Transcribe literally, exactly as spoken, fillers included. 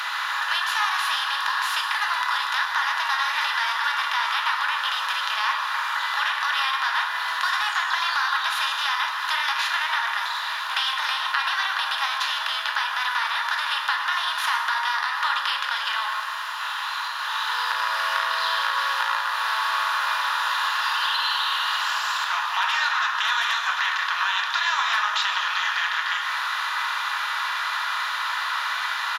மின்சார சேமிப்பும் சிக்கனமும் குறித்த பல தகவல்களை வழங்குவதற்காக நம்முடன் இணைந்திருக்கிறார் உடன் உரையாடுபவர் புதுவை பண்பலை மாவட்ட செய்தியாளர் திரு லட்சுமணன் அவர்கள். நேயர்களே, அனைவரும் இந்நிகழ்ச்சியை கேட்டு பயன்பெறுமாறு புதுவை பண்பலையின் சார்பாக அன்போடு கேட்டுக்கொள்கிறோம். மனிதனோட தேவைகள் அப்படின்னு எடுத்துட்டோம்னா எத்தனையோ வகையான விஷயங்கள் வந்து இருந்துகிட்டு இருக்கு.